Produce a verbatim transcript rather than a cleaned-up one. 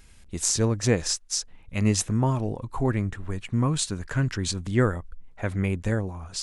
It still exists and is the model according to which most of the countries of Europe have made their laws.